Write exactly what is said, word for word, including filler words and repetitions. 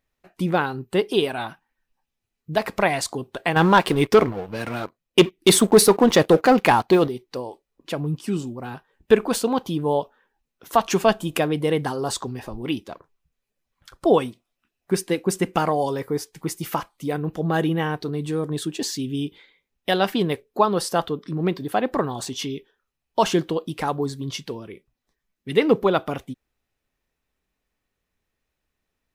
attivante era Dak Prescott è una macchina di turnover, e, e su questo concetto ho calcato e ho detto, diciamo in chiusura, per questo motivo faccio fatica a vedere Dallas come favorita. Poi queste, queste parole, questi, questi fatti hanno un po' marinato nei giorni successivi e alla fine, quando è stato il momento di fare pronostici, ho scelto i Cowboys vincitori. Vedendo poi la partita